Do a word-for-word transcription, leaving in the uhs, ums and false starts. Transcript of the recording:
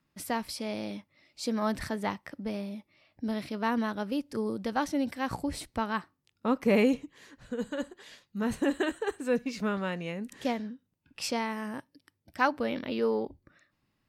נוסף ש... שמאוד חזק ב... ברכיבה המערבית, הוא דבר שנקרא חוש פרה. אוקיי. מה זה נשמע מעניין? כן. כשהקאובויים היו